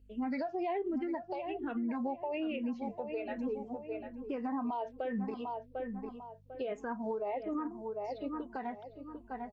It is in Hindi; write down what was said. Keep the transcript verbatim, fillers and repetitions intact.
हाँ, बिकॉज़ यार मुझे लगता है कि हम लोगों को ही इनिशिएटिव लेना चाहिए कि अगर हम आस पर देख कि ऐसा हो रहा है तो हम उसको करेक्ट